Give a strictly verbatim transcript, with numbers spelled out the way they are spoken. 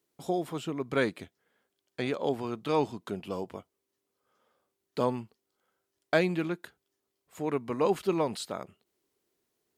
golven zullen breken en je over het droge kunt lopen. Dan eindelijk voor het beloofde land staan.